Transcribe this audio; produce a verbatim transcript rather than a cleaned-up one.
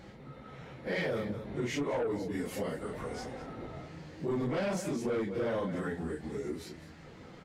And there should always be a flanker present. When the mast is laid down during rig moves,